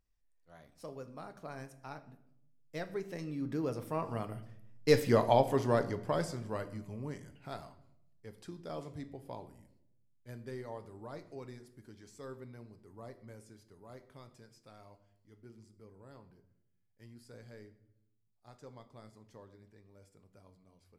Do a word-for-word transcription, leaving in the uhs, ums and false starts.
Right. So with my clients, I everything you do as a front runner, if your offer's right, your pricing's right, you can win. How? If two thousand people follow you and they are the right audience because you're serving them with the right message, the right content style, your business is built around it, and you say, hey, I tell my clients don't charge anything less than one thousand dollars for